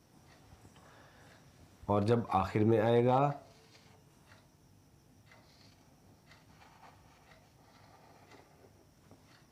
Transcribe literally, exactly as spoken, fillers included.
और जब आखिर में आएगा